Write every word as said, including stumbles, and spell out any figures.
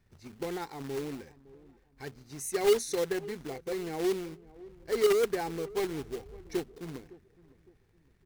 dzigbɔna amewo le. Hadzidzi siawo sɔ ɖe Biblia ƒe nyawo nu eye woɖe ame ƒe luʋɔ tso ku me.